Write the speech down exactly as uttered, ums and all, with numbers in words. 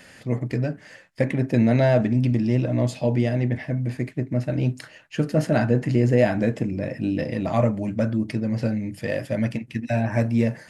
تروحوا كده. فكرة إن أنا بنيجي بالليل أنا وأصحابي، يعني بنحب فكرة مثلا إيه، شفت مثلا عادات اللي هي زي عادات ال- ال- العرب والبدو كده، مثلا في في أماكن كده هادية.